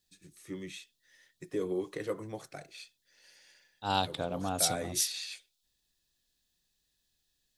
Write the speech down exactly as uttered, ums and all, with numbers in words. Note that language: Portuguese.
filmes de terror, que é Jogos Mortais. Ah, Jogos cara, massa, massa. Mortais